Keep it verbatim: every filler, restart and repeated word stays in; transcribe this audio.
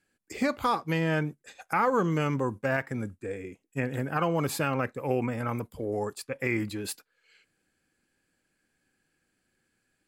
hip hop, man, I remember back in the day, and, and I don't want to sound like the old man on the porch, the ageist.